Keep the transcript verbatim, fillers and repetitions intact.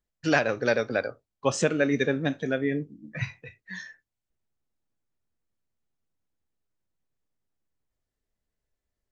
Claro, claro, claro. Coserla literalmente la piel.